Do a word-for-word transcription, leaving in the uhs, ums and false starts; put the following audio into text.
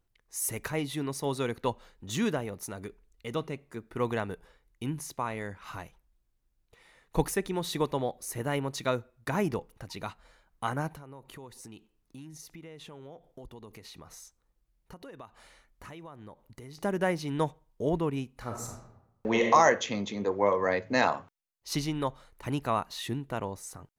世界中の想像力とじゅう代をつなぐエドテックプログラム Inspire High。 国籍も仕事も世代も違うガイドたちがあなたの教室にインスピレーションをお届けします。例えば台湾のデジタル大臣のオードリー・タンさん。We are changing the world right now。詩人の谷川俊太郎さん。